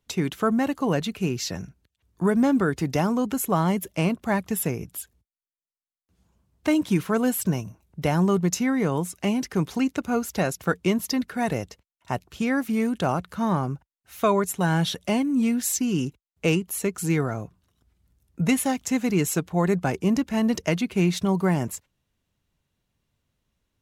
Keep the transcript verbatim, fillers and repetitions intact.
Institute for Medical Education. Remember to download the slides and practice aids. Thank you for listening. Download materials and complete the post-test for instant credit at peerview.com forward slash NUC 860. This activity is supported by independent educational grants